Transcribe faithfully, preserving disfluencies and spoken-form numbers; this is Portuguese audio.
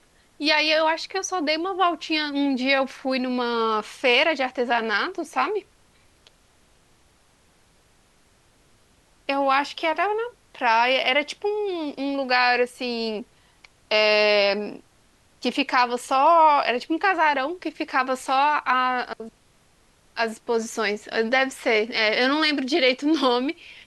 E aí eu acho que eu só dei uma voltinha. Um dia eu fui numa feira de artesanato, sabe? Eu acho que era na praia. Era tipo um, um lugar assim. é, que ficava só. Era tipo um casarão que ficava só a- as exposições. Deve ser. É, eu não lembro direito o nome.